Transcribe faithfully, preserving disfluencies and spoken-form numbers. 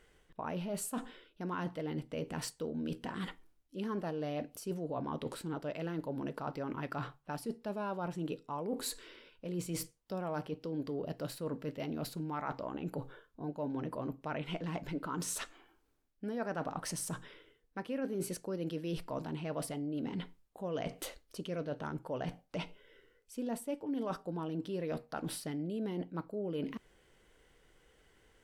vaiheessa, ja mä ajattelen, että ei tästä tule mitään. Ihan tälleen sivuhuomautuksena toi eläinkommunikaatio on aika väsyttävää, varsinkin aluksi. Eli siis todellakin tuntuu, että olisi suurin piirtein juossut maratonin, kun on kommunikoinut parin eläimen kanssa. No joka tapauksessa. Mä kirjoitin siis kuitenkin vihkoon tämän hevosen nimen. Colette. Se kirjoitetaan Colette. Sillä sekunnilla, kun mä olin kirjoittanut sen nimen, mä kuulin